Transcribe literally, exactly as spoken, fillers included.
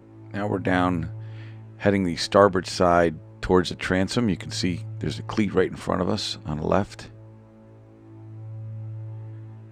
Now we're down, heading the starboard side towards the transom. You can see there's a cleat right in front of us on the left.